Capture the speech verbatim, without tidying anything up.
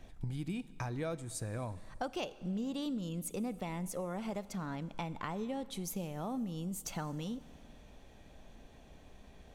미리 알려주세요. Okay, 미리 means in advance or ahead of time, and 알려주세요 means tell me.